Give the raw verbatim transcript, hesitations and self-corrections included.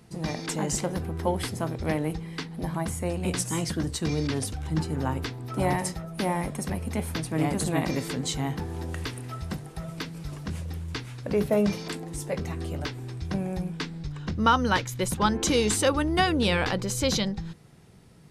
Isn't it? It I just love the proportions of it really, and the high ceilings. It's nice with the two windows, plenty of light. Yeah, light. yeah, it does make a difference really, yeah, doesn't it? It does make a difference, yeah. What do you think? Spectacular. Mm. Mum likes this one too, so we're no nearer a decision.